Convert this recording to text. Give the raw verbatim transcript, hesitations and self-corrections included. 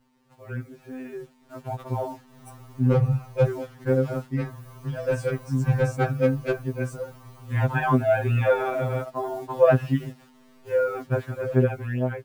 Et après on a les euh, en graphie, et euh, parce qu'on a fait la meilleure.